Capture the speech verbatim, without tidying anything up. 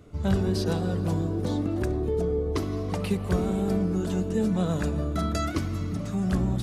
al besarnos, que cuando yo te amaba, tú no